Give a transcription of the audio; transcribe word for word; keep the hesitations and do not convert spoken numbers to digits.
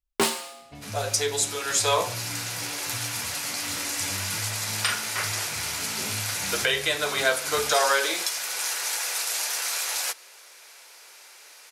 About a tablespoon or so. The bacon that we have cooked already.